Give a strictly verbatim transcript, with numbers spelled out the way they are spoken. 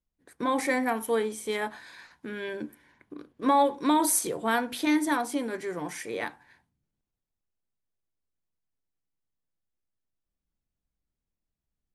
猫身上做一些，嗯，猫猫喜欢偏向性的这种实验。